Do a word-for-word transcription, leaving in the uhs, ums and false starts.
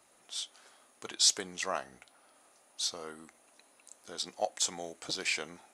but it spins round. So there's an optimal position